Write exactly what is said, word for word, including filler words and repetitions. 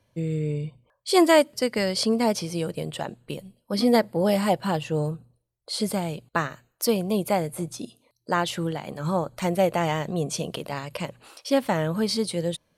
嗯，现在这个心态其实有点转变，我现在不会害怕说是在把最内在的自己拉出来，然后摊在大家面前给大家看，现在反而会是觉得